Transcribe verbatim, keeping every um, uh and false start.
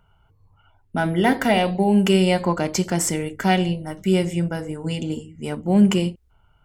Mamlaka ya bunge yako katika serikali na pia vyumba viwili vya bunge